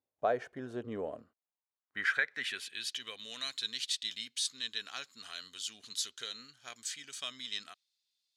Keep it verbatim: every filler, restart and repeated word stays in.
Beispiel Senioren. Wie schrecklich es ist, über Monate nicht die Liebsten in den Altenheimen besuchen zu können, haben viele Familien